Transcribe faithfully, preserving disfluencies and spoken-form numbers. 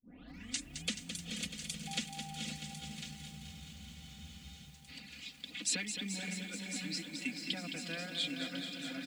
Salut tout le monde, vous écoutez Carapatage.